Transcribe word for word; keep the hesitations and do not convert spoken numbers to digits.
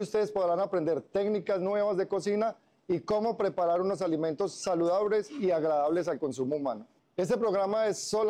Ustedes podrán aprender técnicas nuevas de cocina y cómo preparar unos alimentos saludables y agradables al consumo humano. Este programa es solo